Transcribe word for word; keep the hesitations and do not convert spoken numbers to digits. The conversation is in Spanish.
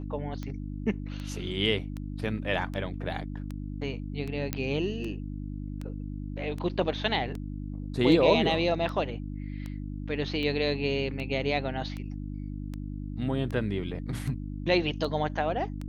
como si... Sí, era, era un crack. Sí, yo creo que él, el gusto personal, sí, puede que hayan habido mejores, pero sí, yo creo que me quedaría con Ozil. Muy entendible. ¿Lo habéis visto cómo está ahora?